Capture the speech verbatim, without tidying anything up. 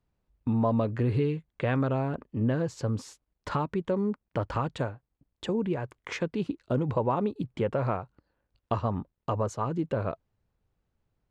मम गृहे केमरा न संस्थापितं तथा च चौर्यात् क्षतिः अनुभवामि इत्यतः अहम् अवसादितः।